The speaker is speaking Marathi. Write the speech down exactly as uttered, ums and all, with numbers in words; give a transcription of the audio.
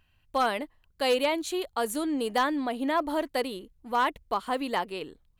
पण कैऱ्यांची अजून निदान महिनाभर तरी वाट पाहावी लागेल.